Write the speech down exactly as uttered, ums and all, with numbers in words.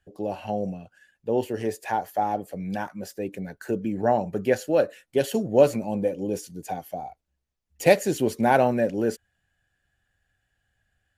Oklahoma. Those were his top five, if I'm not mistaken. I could be wrong. But guess what? Guess who wasn't on that list of the top five? Texas was not on that list.